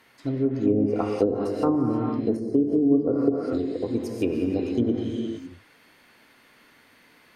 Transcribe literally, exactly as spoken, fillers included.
Hundred years after its founding, the stable was at the peak of its building activity.